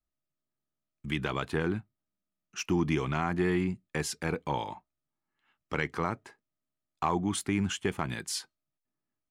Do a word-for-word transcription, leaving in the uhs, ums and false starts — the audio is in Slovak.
Vydavateľ Štúdio Nádej es er ó. Preklad Augustín Štefanec.